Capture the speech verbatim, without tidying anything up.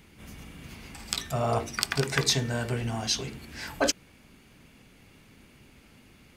Uh, that fits in there very nicely. What's